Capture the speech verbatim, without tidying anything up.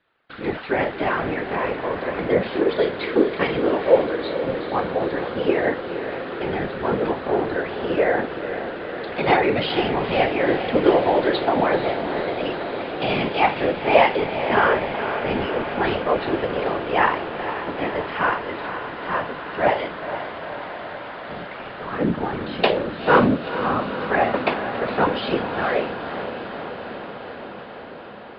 your thread down your bag holder, and there's usually two tiny little holders. So there's one holder here, and there's one little holder here, and every machine will have your two little holders somewhere there. And after that is done, then you flame go through the needle of the eye. And then the top is the top is threaded. Okay, so I'm going to some um, thread for some machines already.